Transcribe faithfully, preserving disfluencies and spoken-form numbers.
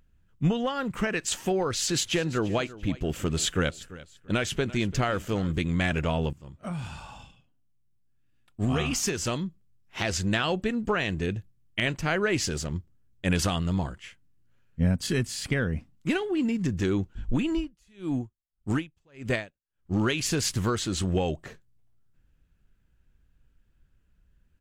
Mulan credits four cisgender white people for the script, and I spent the entire film being mad at all of them. Oh. Racism has now been branded anti-racism and is on the march. Yeah, it's it's scary. You know what we need to do? We need to replay that racist versus woke